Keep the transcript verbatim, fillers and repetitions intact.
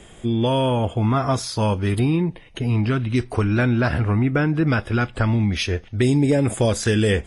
الله مع الصابرین که اینجا دیگه کلن لحن رو میبنده، مطلب تموم میشه. به این میگن فاصله.